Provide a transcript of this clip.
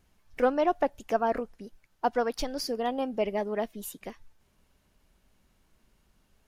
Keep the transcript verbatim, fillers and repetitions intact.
Romero practicaba rugby, aprovechando su gran envergadura física.